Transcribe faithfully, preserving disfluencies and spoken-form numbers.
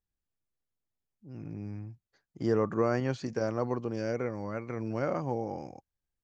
Mm, y el otro año, si te dan la oportunidad de renovar, ¿renuevas o...?